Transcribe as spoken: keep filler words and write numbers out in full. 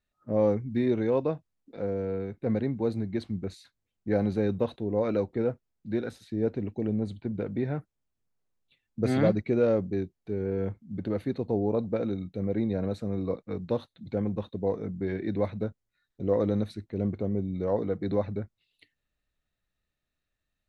اه دي رياضة، آه تمارين بوزن الجسم بس، يعني زي الضغط والعقلة وكده. دي الأساسيات اللي كل الناس بتبدأ بيها. بس امم. بعد كده بت بتبقى فيه تطورات بقى للتمارين. يعني مثلا ال- الضغط بتعمل ضغط بع- بإيد واحدة. العقلة نفس الكلام، بتعمل عقلة بإيد واحدة.